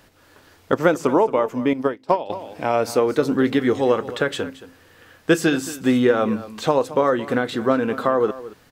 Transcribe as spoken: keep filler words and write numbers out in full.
It prevents the roll bar from being very tall, uh, so it doesn't really give you a whole lot of protection. This is the um, tallest bar you can actually run in a car with.